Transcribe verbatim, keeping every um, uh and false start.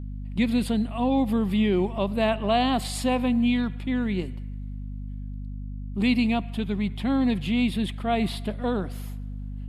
gives us an overview of that last seven-year period leading up to the return of Jesus Christ to earth